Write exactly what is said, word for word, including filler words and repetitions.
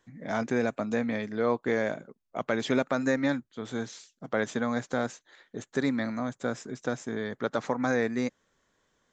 antes de la pandemia y luego que apareció la pandemia, entonces aparecieron estas streaming, ¿no? Estas, estas eh, plataformas de